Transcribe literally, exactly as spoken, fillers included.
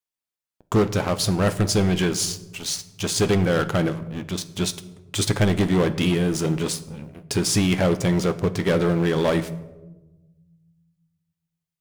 good to have some reference images just just sitting there, kind of just just just to kind of give you ideas and just to see how things are put together in real life.